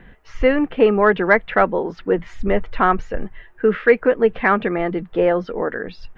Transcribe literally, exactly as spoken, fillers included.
Soon came more direct troubles with Smith-Thompson, who frequently countermanded Gale's orders.